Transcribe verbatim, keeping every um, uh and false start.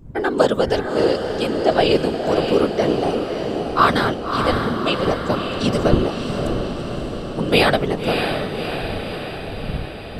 மரணம் வருவதற்கு எந்த வயதும் ஒரு பொருட்டல்ல. ஆனால் இதன் உண்மை விளக்கம் இதுவல்ல. உண்மையான விளக்கம்